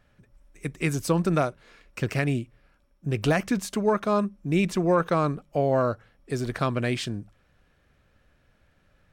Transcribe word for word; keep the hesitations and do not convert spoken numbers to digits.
It, is it something that Kilkenny neglected to work on, need to work on, or is it a combination?